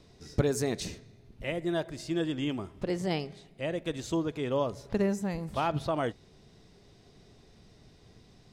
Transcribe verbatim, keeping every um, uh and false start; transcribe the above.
Presente. Edna Cristina de Lima. Presente. Érica de Souza Queiroz. Presente. Fábio Samartino.